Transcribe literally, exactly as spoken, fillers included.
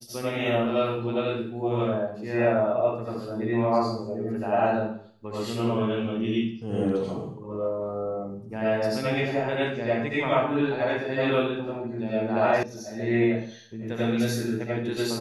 اسبانيا بلد بلد الكوره فيها اكتر مدربين واعظم مدربين في العالم، برشلونه وريال مدريد. ايوه طبعا. و- يعني اسبانيا فيها حاجات يعني تجمع كل الحاجات الحلوه اللي انت ممكن تعملها، عايز تسألية، انت من الناس اللي بتحب تسهر